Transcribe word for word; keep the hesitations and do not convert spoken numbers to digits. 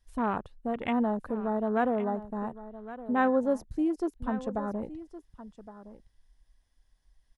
thought that Anna could write a letter like that, and I was as pleased as Punch about it.